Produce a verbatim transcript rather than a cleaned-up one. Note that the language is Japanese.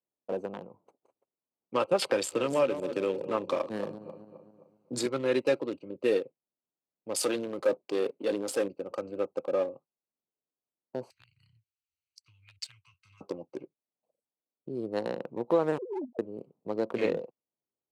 からじゃないの？まあ、確かにそれもあるんだけど、なんか、うん。自分のやりたいこと決めて、ま、それに向かってやりなさいみたいな感じだったから、確かそう、めっちゃ良かったなと思ってる。にいいね。僕はね、に真逆うん。で